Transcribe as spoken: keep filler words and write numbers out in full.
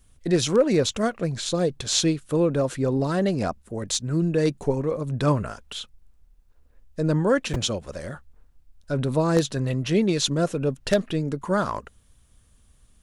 It is really a startling sight to see Philadelphia lining up for its noonday quota of donuts. And the merchants over there have devised an ingenious method of tempting the crowd.